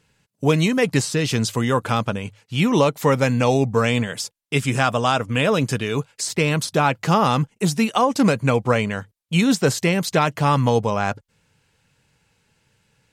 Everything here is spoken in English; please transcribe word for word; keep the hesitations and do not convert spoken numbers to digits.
When you make decisions for your company, you look for the no-brainers. If you have a lot of mailing to do, Stamps dot com is the ultimate no-brainer. Use the Stamps dot com mobile app.